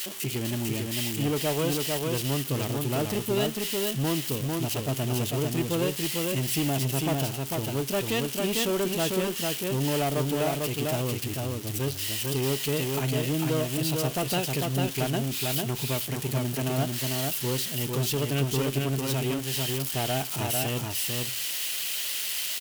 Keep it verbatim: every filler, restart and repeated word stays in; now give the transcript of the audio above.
y que viene muy bien. Viene muy bien. Yo lo que hago es, lo que hago es desmonto la rótula del trípode, trípode, monto, monto la zapata nueva sobre el trípode, trípode, encima de esa zapata, zapata pongo el tracker, y sobre el tracker pongo la rótula que he quitado del trípode. Entonces, te digo que añadiendo esa zapata, que es muy plana, no ocupa prácticamente nada, pues consigo tener todo el equipo necesario para hacer